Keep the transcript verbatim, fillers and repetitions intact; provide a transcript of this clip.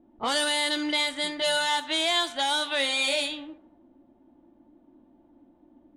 Only when I'm dancing do I feel so free.